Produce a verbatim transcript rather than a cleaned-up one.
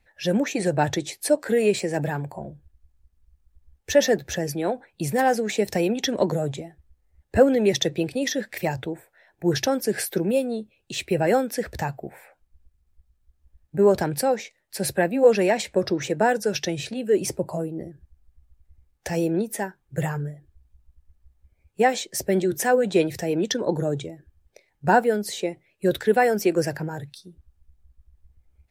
że musi zobaczyć, co kryje się za bramką. Przeszedł przez nią i znalazł się w tajemniczym ogrodzie, pełnym jeszcze piękniejszych kwiatów, błyszczących strumieni i śpiewających ptaków. Było tam coś, co sprawiło, że Jaś poczuł się bardzo szczęśliwy i spokojny. Tajemnica bramy. Jaś spędził cały dzień w tajemniczym ogrodzie, bawiąc się i odkrywając jego zakamarki.